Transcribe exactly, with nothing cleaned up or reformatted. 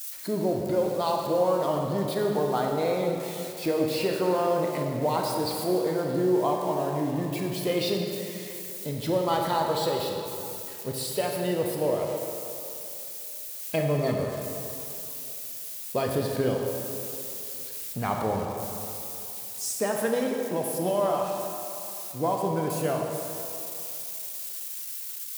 Google Built Not Born on YouTube or my name, Joe Ciccarone, and watch this full interview up on our new YouTube station. Enjoy my conversation with Stephanie LaFlora. And remember, life is built, not born. Stephanie LaFlora, welcome to the show.